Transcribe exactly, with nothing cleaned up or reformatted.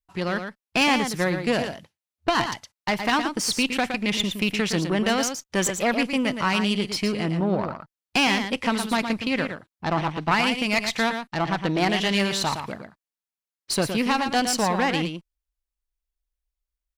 popular and it's very good. But I found that the speech recognition features in Windows does everything that I need it to and more. And it comes with my computer. I don't have to buy anything extra. I don't have to manage any other software. So if you haven't done so already,